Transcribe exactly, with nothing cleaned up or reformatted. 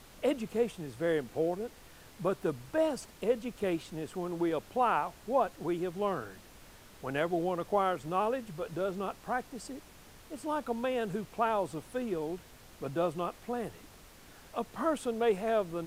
Education is very important, but the best education is when we apply what we have learned. Whenever one acquires knowledge but does not practice it, it's like a man who plows a field but does not plant it. A person may have the